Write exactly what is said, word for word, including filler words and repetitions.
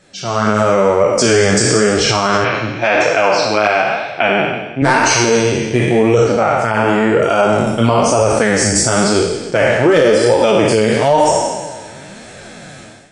China or doing a degree in China compared to elsewhere, and naturally people look at that value um, amongst other things in terms of their careers, what they'll be doing after.